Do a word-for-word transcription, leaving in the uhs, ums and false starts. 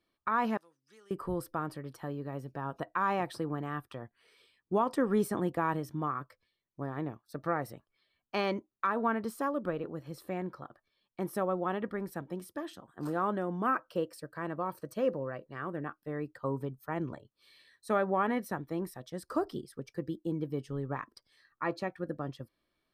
I have a really cool sponsor to tell you guys about that I actually went after. Walter recently got his Mach. Well, I know, surprising. And I wanted to celebrate it with his fan club. And so I wanted to bring something special. And we all know Mach cakes are kind of off the table right now. They're not very COVID friendly. So I wanted something such as cookies, which could be individually wrapped. I checked with a bunch of